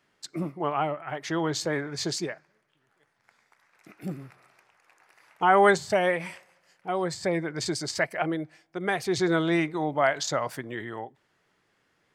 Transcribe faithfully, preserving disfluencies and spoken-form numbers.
Well, I actually always say that this is, yeah. I always say, I always say that this is the second, I mean, the Met is in a league all by itself in New York.